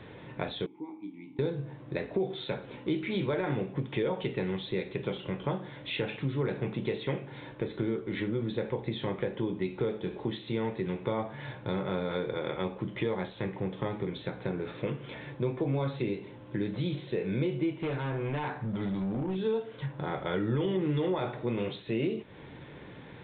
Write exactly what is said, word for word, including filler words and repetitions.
À ce point, il lui donne la course. Et puis voilà mon coup de cœur qui est annoncé à quatorze contre un. Je cherche toujours la complication parce que je veux vous apporter sur un plateau des cotes croustillantes et non pas un, un, un coup de cœur à cinq contre un comme certains le font. Donc pour moi c'est le dix Mediterrana Blues, un long nom à prononcer.